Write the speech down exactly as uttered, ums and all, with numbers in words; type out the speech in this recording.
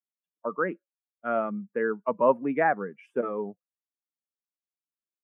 are great. Um, they're above league average. So